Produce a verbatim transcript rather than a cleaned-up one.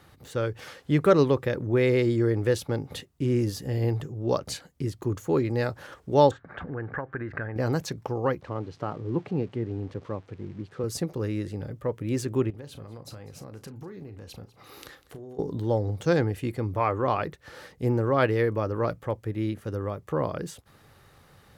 So you've got to look at where your investment is and what is good for you. Now, whilst when property is going down, that's a great time to start looking at getting into property, because simply is, you know, property is a good investment. I'm not saying it's not. It's a brilliant investment for long term. If you can buy right in the right area, buy the right property for the right price,